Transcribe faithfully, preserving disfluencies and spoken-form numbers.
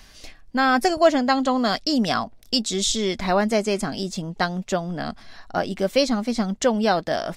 那这个过程当中呢，疫苗一直是台湾在这场疫情当中呢，呃，一个非常非常重要的